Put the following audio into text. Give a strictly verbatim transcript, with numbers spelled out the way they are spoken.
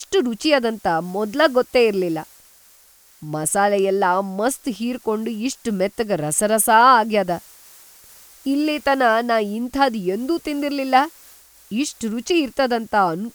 ಇಷ್ಟ್ ರುಚಿಯದಂತ ಮೊದ್ಲ ಗೊತ್ತೇ ಇರ್ಲಿಲ್ಲ. ಮಸಾಲಿ ಎಲ್ಲಾ ಮಸ್ತ್ ಹೀರ್ಕೊಂಡ್ ಇಷ್ಟ್ ಮೆತ್ತಗ ರಸಾರಸಾ ಆಗ್ಯಾದ. ಇಲ್ಲಿತನಾ ನಾ ಇಂಥಾದ್ ಯಂದೂ ತಿಂದಿರ್ಲಿಲ್ಲ. ಇಷ್ಟ್ ರುಚಿ ಇರ್ತದಂತ ಅನ್ಕೊಂಡೇ